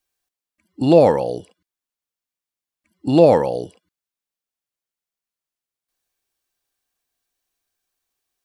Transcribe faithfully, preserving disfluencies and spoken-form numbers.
Laurel, laurel.